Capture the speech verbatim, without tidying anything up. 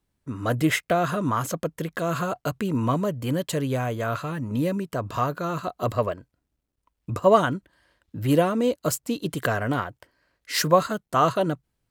मदिष्टाः मासपत्रिकाः अपि मम दिनचर्यायाः नियमितभागाः अभवन्। भवान् विरामे अस्ति इति कारणात् श्वः ताः न